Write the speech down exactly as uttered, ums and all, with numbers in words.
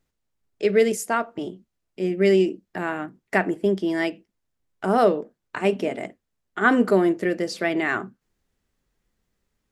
it really stopped me. It really uh, got me thinking like, oh, I get it. I'm going through this right now.